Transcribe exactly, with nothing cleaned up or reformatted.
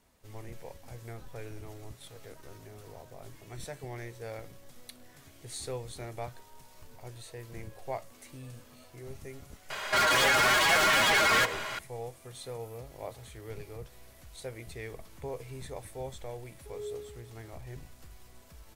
money, but I've never played with the normal one, so I don't really know a lot about it. But my second one is um, the silver center back. I'll just say his name, Quack T Q, I think. Four for silver. Well, that's actually really good. seventy-two, but he's got a four star weak foot, so that's the reason I got him.